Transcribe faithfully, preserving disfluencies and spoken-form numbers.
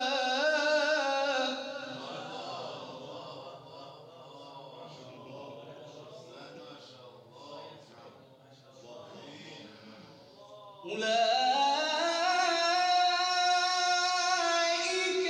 أولئك